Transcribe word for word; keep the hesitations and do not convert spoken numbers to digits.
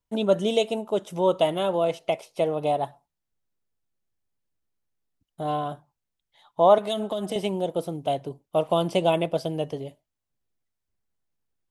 नहीं बदली, लेकिन कुछ वो होता है ना, वॉइस टेक्सचर वगैरह। हाँ। और कौन कौन से सिंगर को सुनता है तू, और कौन से गाने पसंद है तुझे?